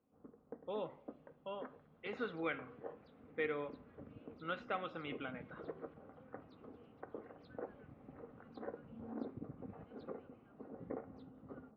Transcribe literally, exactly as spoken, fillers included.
Oh, oh, eso es bueno, pero no estamos en mi planeta.